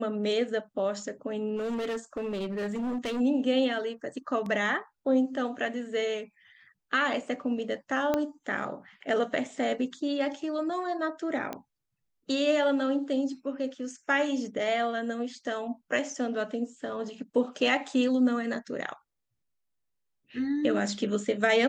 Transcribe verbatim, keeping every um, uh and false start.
uma mesa posta com inúmeras comidas e não tem ninguém ali para te cobrar, ou então para dizer, ah, essa é comida tal e tal. Ela percebe que aquilo não é natural. E ela não entende porque que os pais dela não estão prestando atenção de que porque aquilo não é natural. Eu Hum, acho que você vai